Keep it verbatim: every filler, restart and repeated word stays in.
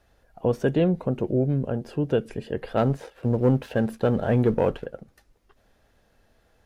Außerdem konnte oben ein zusätzlicher Kranz von Rundfenstern eingebaut werden.